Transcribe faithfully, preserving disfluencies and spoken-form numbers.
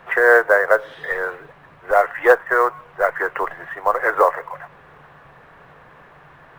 که در حقیقت ظرفیت ظرفیت تولید سیمان رو اضافه کنه.